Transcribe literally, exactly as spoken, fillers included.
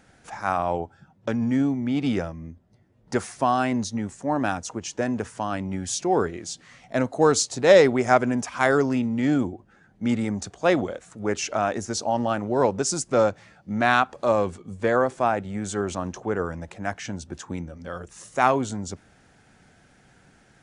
how a new medium defines new formats, which then define new stories. And of course, today we have an entirely new medium to play with, which uh, is this online world. This is the map of verified users on Twitter and the connections between them. There are thousands of